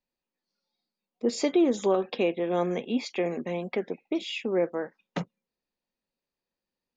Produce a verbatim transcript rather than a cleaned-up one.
The city is located on the eastern bank of the Fish River.